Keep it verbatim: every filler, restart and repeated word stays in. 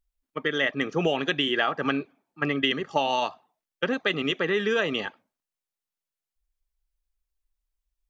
มันเป็นเรตหนึ่งชั่วโมงนี่ก็ดีแล้ว แต่มันมันยังดีไม่พอ แล้วถ้าเป็นอย่างนี้ไปเรื่อยๆเนี่ย